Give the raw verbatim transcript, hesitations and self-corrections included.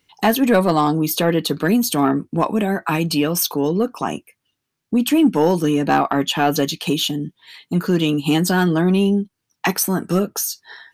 As we drove along, we started to brainstorm what would our ideal school look like. We dreamed boldly about our child's education, including hands-on learning, excellent books,